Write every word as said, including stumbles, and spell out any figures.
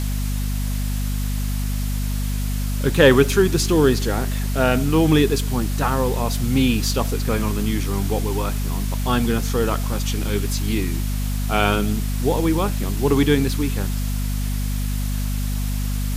Okay, we're through the stories, Jack. Um, normally at this point, Daryl asks me stuff that's going on in the newsroom and what we're working on, but I'm going to throw that question over to you. Um, what are we working on? What are we doing this weekend?